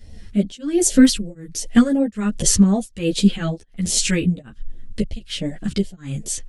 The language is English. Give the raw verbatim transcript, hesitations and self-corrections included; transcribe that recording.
At Julia's first words, Eleanor dropped the small spade she held and straightened up, the picture of defiance.